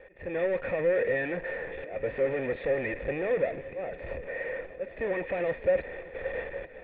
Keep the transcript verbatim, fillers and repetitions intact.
To know a cover in episodes in which you'll need to know them. But let's do one final step.